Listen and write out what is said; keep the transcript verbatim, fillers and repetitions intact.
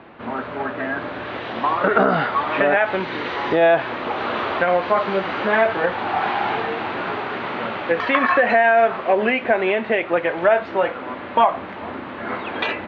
Mars forecast. Shit happens. Yeah. Now we're fucking with the snapper. It seems to have a leak on the intake, like it revs like fuck.